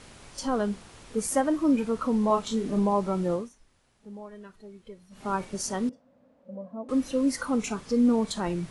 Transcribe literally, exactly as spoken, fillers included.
Tell him the seven hundred will come marching into the Marlborough Mills the morning after he gives the five percent, and will help him through his contract in no time.